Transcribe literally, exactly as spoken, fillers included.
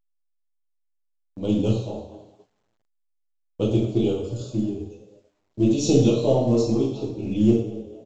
may legaal, wat ek vir jou gegee het. Weet jy, sy liggaam was nooit gebreek